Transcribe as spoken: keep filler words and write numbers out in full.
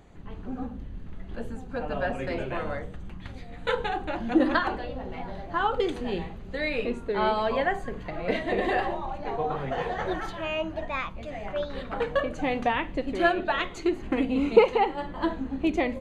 This is put the best face forward. How old is he? Three. He's three. Oh, yeah, that's okay. He turned back to three. He turned back to three. He turned back to three. He turned